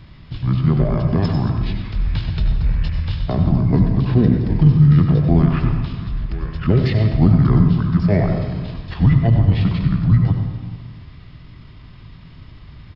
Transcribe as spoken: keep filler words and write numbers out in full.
with nearby batteries. Under remote control for convenient operation. Short side radio redefined. three hundred sixty degree